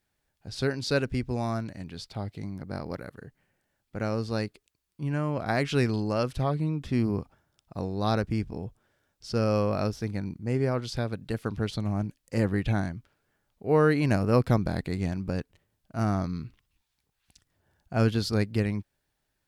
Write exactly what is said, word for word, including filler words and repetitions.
a certain set of people on and just talking about whatever. But I was like, you know, I actually love talking to a lot of people. So I was thinking maybe I'll just have a different person on every time. Or, you know, they'll come back again. But um, I was just like getting